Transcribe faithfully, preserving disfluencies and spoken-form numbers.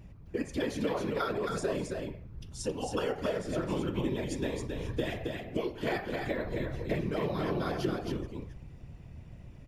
It's case you know, you gotta say, say, single player passes are going to be the next thing. That, that won't happen, and no, I'm not joking.